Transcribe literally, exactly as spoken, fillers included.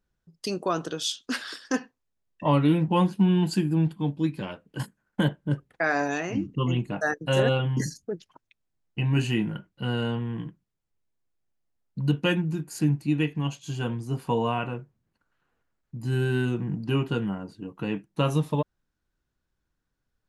te encontras? Ora, eu encontro-me num sítio muito complicado. Ok, Estou a brincar. interessante. Ahm, imagina, ahm, depende de que sentido é que nós estejamos a falar de, de eutanásia, ok? Estás a falar